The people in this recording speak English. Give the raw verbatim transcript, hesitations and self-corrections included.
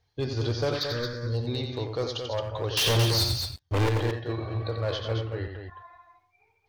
His research has mainly focused on questions related to international trade.